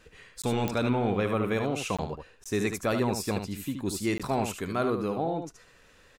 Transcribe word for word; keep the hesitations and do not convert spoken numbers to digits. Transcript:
Son entraînement au revolver en chambre, ses expériences scientifiques aussi étranges que malodorantes,